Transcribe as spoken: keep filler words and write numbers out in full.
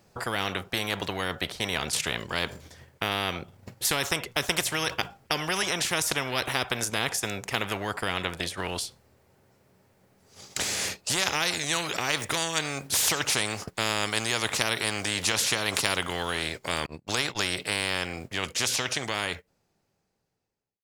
workaround of being able to wear a bikini on stream, right? Um, so I think I think it's really I'm really interested in what happens next and kind of the workaround of these rules. Yeah, I you know I've gone searching um, in the other cat in the just chatting category um, lately, and you know just searching by